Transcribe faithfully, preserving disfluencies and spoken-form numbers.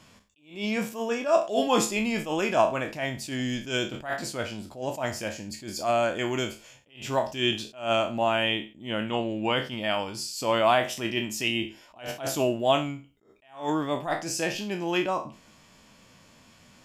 any of the lead up, almost any of the lead up when it came to the, the practice sessions, the qualifying sessions, because uh, it would have interrupted uh, my you know normal working hours. So I actually didn't see, I, I saw one hour of a practice session in the lead up.